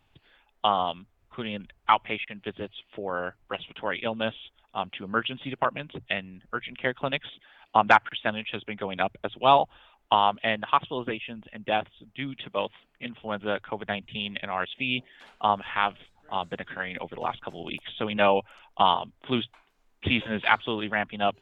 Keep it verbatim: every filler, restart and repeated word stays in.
um, including outpatient visits for respiratory illness um, to emergency departments and urgent care clinics. Um, that percentage has been going up as well. Um, and hospitalizations and deaths due to both influenza, COVID nineteen, and R S V um, have uh, been occurring over the last couple of weeks. So we know um, flu season is absolutely ramping up.